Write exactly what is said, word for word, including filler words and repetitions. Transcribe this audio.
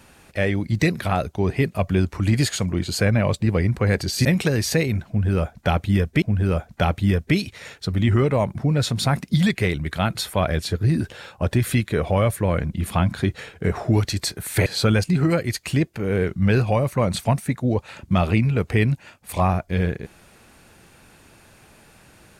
er jo i den grad gået hen og blevet politisk, som Louise Sanna også lige var inde på her til sidst. Anklaget i sagen, hun hedder Dabia B. Hun hedder Dabia B, som vi lige hørte om. Hun er som sagt illegal migrant fra Algeriet, og det fik højrefløjen i Frankrig hurtigt fat. Så lad os lige høre et klip med højrefløjens frontfigur Marine Le Pen fra... Øh